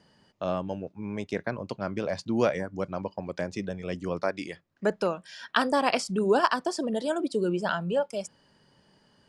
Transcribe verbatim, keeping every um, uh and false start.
uh, mem- memikirkan untuk ngambil S dua ya buat nambah kompetensi dan nilai jual tadi ya. Betul. Antara S dua atau sebenarnya lo juga bisa ambil kayak